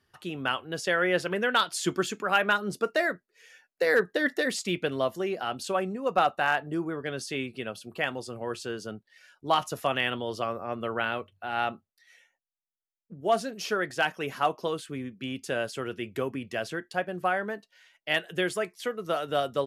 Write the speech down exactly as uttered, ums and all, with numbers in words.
rocky mountainous areas. I mean, they're not super, super high mountains, but they're they're they're they're steep and lovely. Um, so I knew about that. Knew we were going to see, you know, some camels and horses and lots of fun animals on on the route. Um, wasn't sure exactly how close we would be to sort of the Gobi Desert type environment. And there's like sort of the the the